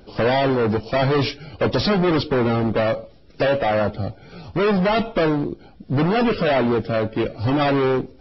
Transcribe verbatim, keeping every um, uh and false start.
ख्याल और जो ख्वाहिश और तसव्वुर इस प्रोग्राम का तय आया था, वो इस बात पर बुनियादी ख्याल ये था कि हमारे